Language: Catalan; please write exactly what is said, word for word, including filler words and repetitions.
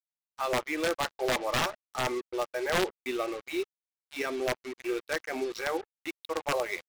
a la vila va col·laborar amb l'Ateneu Vilanoví i amb la Biblioteca Museu Víctor Balaguer.